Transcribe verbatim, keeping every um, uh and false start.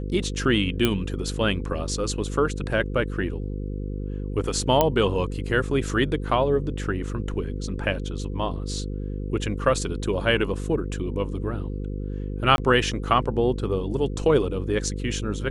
Each tree doomed to the flaying process was first attacked by Creedle. With a small billhook, he carefully freed the collar of the tree from twigs and patches of moss, which encrusted it to a height of a foot or two above the ground, an operation comparable to the little toilet of the executioner's victim.